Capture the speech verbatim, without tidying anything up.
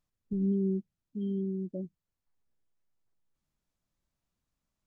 Mentira.